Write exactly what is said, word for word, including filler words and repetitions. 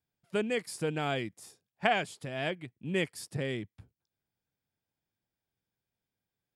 the Knicks tonight. Hashtag Knicks tape.